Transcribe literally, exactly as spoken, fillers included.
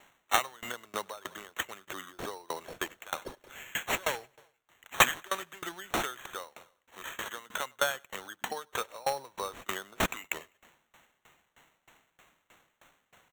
I don't remember nobody being twenty-three years old on the city council. So, she's going to do the research, though. And she's going to come back and report to all of us here in Muskegon